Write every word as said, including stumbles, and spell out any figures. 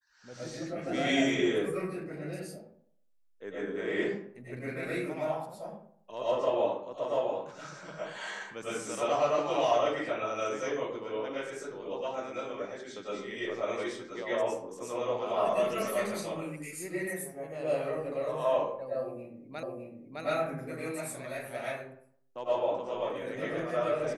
في حضرت البرنابيسا. الايه؟ البرنابيو تعرفها صح؟ اه اه طبعا، طبعا اه اه طبعا. طبعا. بس بس الصراحه الصراحه رحت رحت مع مع الراجل، الراجل، كان كان انا انا زي زي ما ما كنت كنت بقول بقول لك لك لسه، لسه، كنت كنت وضحت وضحت ان انا ان ما انا ما بحبش بحبش التشجيع، التشجيع، فانا فانا ماليش في ماليش في التشجيع التشجيع اصلا، بس اصلا، انا بس انا رحت رحت مع مع الراجل الراجل انت ساعتها رحت مثلا من مثلا. الاكسبيرينس ان كده رحت جربت اه لو الملعب الملعب البرنابيو من احسن ملاعب في العالم. طبعا طبعا طبعا، يعني يعني هي هي كانت كانت فعلا فعلا